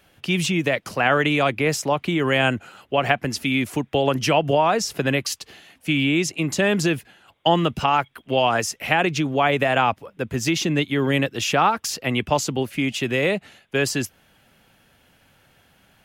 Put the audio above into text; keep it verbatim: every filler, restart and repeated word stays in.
gives you that clarity, I guess, Lockie, around what happens for you football and job-wise for the next few years. In terms of on the park-wise, how did you weigh that up? The position that you're in at the Sharks and your possible future there versus...